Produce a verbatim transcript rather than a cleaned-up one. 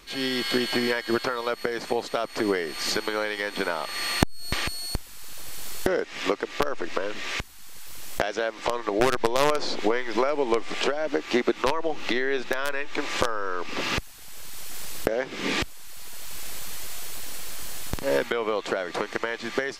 G three two Yankee, return to left base, full stop two eight, simulating engine out. Good, looking perfect, man. Guys are having fun in the water below us, wings level, look for traffic, keep it normal, gear is down and confirmed. Okay. And Millville traffic, Twin Comanches base.